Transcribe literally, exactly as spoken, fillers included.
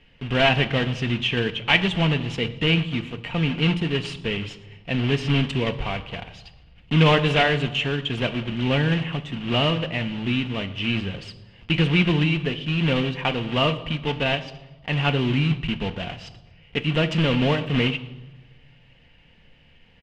Brad at Garden City Church, I just wanted to say thank you for coming into this space and listening to our podcast. You know, our desire as a church is that we would learn how to love and lead like Jesus, because we believe that he knows how to love people best and how to lead people best. If you'd like to know more information,